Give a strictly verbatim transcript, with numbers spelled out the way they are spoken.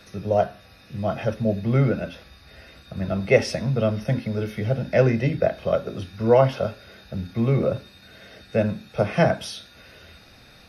The light might have more blue in it. I mean, I'm guessing, but I'm thinking that if you had an L E D backlight that was brighter and bluer, then perhaps